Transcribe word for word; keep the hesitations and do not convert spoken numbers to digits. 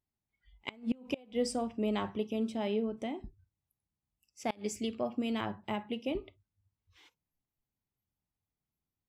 and UK address of main applicant चाहिए होता है, salary slip of main applicant,